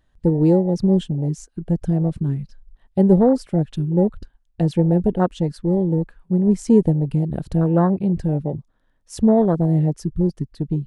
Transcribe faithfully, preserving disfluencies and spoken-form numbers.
The wheel was motionless at that time of night, and the whole structure looked as remembered objects will look when we see them again after a long interval, smaller than I had supposed it to be.